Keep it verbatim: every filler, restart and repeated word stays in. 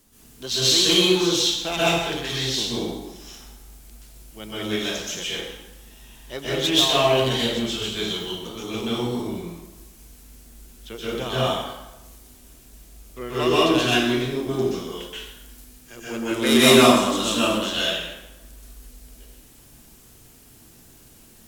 The sea was perfectly smooth when we left the ship. Every star in the heavens was visible, but there was no moon. So it was dark. For a long time we didn't move the boat. When we made off on the starboard side.